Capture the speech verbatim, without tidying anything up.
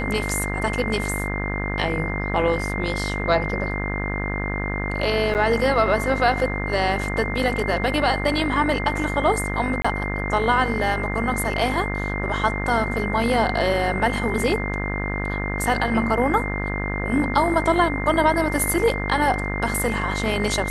بنفس، هتاكلي بنفس. ايوه خلاص ماشي، وبعد كده؟ إيه بعد كده ببقى بسيبها بقى في في التتبيله كده. باجي بقى تاني يوم هعمل اكل خلاص، اقوم مطلعه المكرونه وسلقاها، ببقى حاطه في الميه آه، ملح وزيت، سلقه مم. المكرونه. وم- اول ما اطلع المكرونه بعد ما تتسلق انا بغسلها عشان النشا